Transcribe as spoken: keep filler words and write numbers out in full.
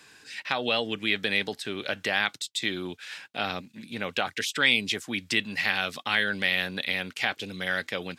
How well would we have been able to adapt to, um, you know, Doctor Strange if we didn't have Iron Man and Captain America when